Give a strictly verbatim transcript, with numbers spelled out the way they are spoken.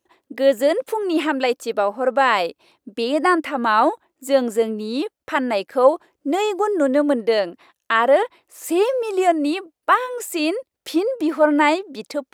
गोजोन फुंनि हामलायथि बावहरबाय। बे दानथामाव जों जोंनि फाननायखौ नैगुन नुनो मोनदों आरो से मिलियननि बांसिन फिन बिहरनाय बिथोब